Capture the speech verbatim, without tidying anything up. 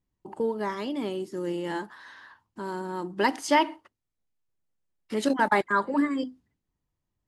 Một cô gái này rồi ờ, ờ, Blackjack. Nói chung là bài nào cũng hay.